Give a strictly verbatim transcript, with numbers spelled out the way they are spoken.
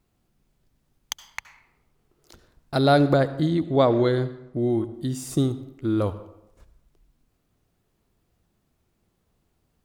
Alangba i wawɛ wo i si lɔ.